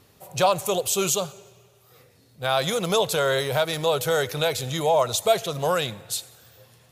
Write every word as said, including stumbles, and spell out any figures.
John Philip Sousa. Now, you in the military, you have any military connections, you are, and especially the Marines.